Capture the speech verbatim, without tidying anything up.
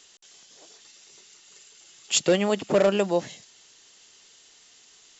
что нибудь про любовь.